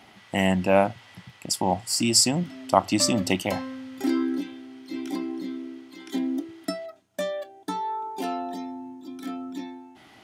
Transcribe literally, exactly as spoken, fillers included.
And uh, I guess we'll see you soon. Talk to you soon. Take care.